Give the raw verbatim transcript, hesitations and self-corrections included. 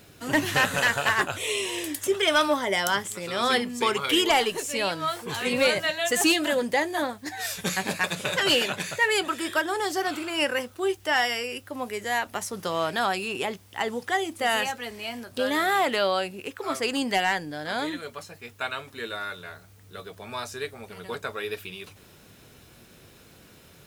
Siempre vamos a la base, ¿no? El por qué la elección. Primero, ¿se siguen preguntando? Está bien, está bien, porque cuando uno ya no tiene respuesta, es como que ya pasó todo, ¿no? Y al, al buscar estas... Se sigue aprendiendo todo. Claro, es como ah, seguir indagando, ¿no? A mí lo que pasa es que es tan amplio la, la, lo que podemos hacer, es como que claro. me cuesta por ahí definir.